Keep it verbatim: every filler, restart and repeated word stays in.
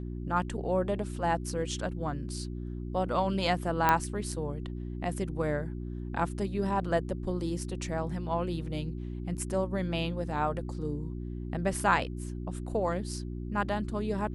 not to order the flat searched at once, but only as a last resort, as it were, after you had led the police to trail him all evening and still remain without a clue, and besides, of course, not until you had